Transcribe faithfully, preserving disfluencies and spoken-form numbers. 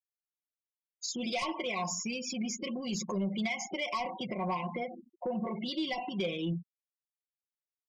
Sugli altri assi si distribuiscono finestre architravate con profili lapidei.